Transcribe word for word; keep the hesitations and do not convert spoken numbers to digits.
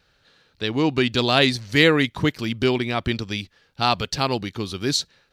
There will be delays very quickly building up into the Harbour Tunnel because of this.